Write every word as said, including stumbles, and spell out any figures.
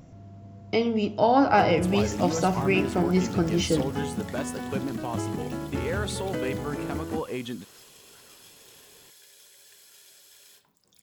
And we all are at risk of suffering from this condition. Soldiers the best equipment possible. The aerosol vapor chemical agent